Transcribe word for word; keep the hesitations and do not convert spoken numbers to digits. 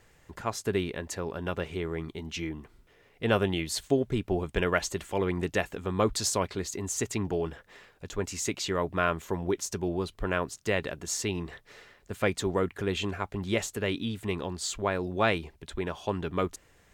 in custody until another hearing in June. In other news, four people have been arrested following the death of a motorcyclist in Sittingbourne. A twenty-six-year-old man from Whitstable was pronounced dead at the scene. The fatal road collision happened yesterday evening on Swale Way between a Honda motor